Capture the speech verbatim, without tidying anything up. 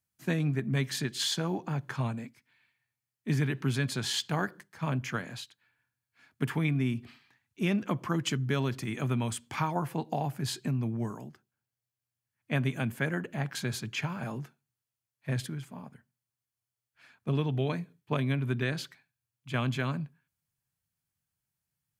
thing that makes it so iconic is that it presents a stark contrast between the inapproachability of the most powerful office in the world and the unfettered access a child has to his father. The little boy playing under the desk, John John,